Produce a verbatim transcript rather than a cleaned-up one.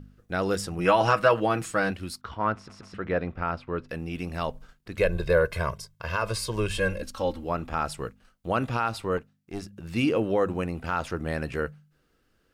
Now listen, we all have that one friend who's constantly forgetting passwords and needing help to get into their accounts. I have a solution. It's called one password. one password is the award-winning password manager